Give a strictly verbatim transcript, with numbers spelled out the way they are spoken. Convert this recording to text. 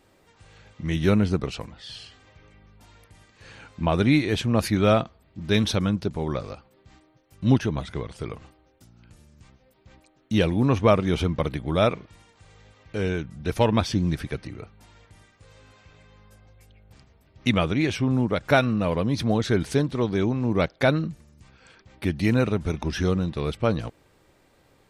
Millones de personas. Madrid es una ciudad densamente poblada, mucho más que Barcelona. Y algunos barrios en particular, eh, de forma significativa. Y Madrid es un huracán, ahora mismo es el centro de un huracán que tiene repercusión en toda España.